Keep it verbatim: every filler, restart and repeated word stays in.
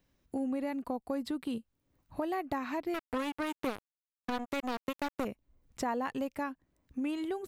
ᱩᱢᱮᱨᱟᱱ ᱠᱚᱠᱚᱭ ᱡᱩᱜᱤ ᱦᱚᱞᱟ ᱰᱟᱦᱟᱨ ᱨᱮ ᱵᱟᱹᱭ ᱵᱟᱹᱭᱛᱮ ᱦᱟᱱᱛᱮ ᱱᱟᱛᱮ ᱠᱟᱛᱮ ᱪᱟᱞᱟᱜ ᱞᱮᱠᱟ ᱢᱤᱨᱞᱩᱝ